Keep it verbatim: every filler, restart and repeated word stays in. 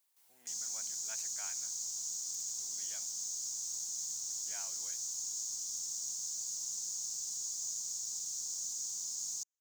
พรุ่งนี้เป็นวันหยุดราชการนะรู้หรือยังยาวด้วย